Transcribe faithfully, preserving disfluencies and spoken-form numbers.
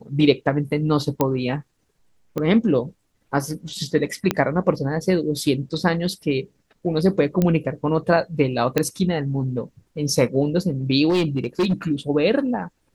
directamente no se podía. Por ejemplo, hace- si usted le explicara a una persona de hace doscientos años que uno se puede comunicar con otra de la otra esquina del mundo en segundos, en vivo y en directo, incluso verla.